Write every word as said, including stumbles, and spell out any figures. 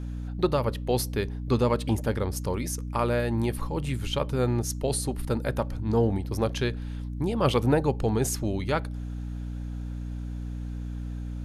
dodawać posty, dodawać Instagram Stories, ale nie wchodzi w żaden sposób w ten etap know me, to znaczy nie ma żadnego pomysłu, jak